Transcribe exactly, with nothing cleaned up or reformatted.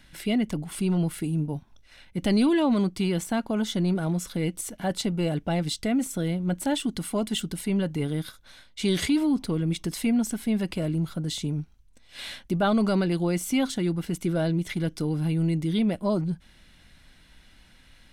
אפיין את הגופים המופיעים בו. את הניהול האומנותי עשה כל השנים עמוס חץ, עד שב-אלפיים ושתים עשרה מצא שותפות ושותפים לדרך, שהרחיבו אותו למשתתפים נוספים וקהלים חדשים. דיברנו גם על אירועי שיח שהיו בפסטיבל מתחילתו, והיו נדירים מאוד.